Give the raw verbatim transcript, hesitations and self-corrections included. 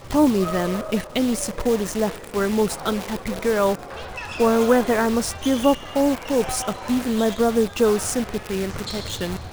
Tell me then, if any support is left for a most unhappy girl, or whether I must give up all hopes of even my brother Joe's sympathy and protection.